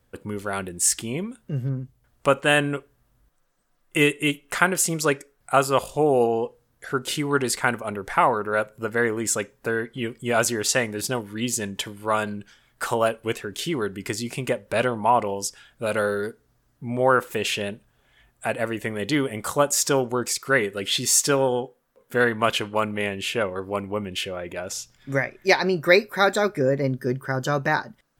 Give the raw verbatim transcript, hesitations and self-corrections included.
like move around and scheme. Mm-hmm. But then it it kind of seems like as a whole, her keyword is kind of underpowered, or at the very least, like there, you, you as you were saying, there's no reason to run Colette with her keyword because you can get better models that are more efficient at everything they do, and Colette still works great. Like she's still very much a one man show or one woman show, I guess. Right. Yeah. I mean, great crowds out good and good crowds out bad.